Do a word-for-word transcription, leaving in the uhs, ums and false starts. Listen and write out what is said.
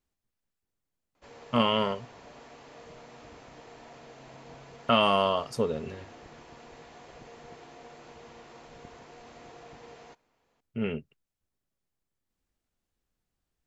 うんうん。ああ、そうだよね。うん。